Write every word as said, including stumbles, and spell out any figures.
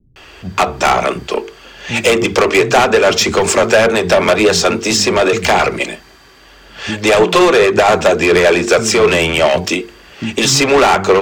a Taranto. È di proprietà dell'Arciconfraternita Maria Santissima del Carmine. Di autore e data di realizzazione ignoti, il simulacro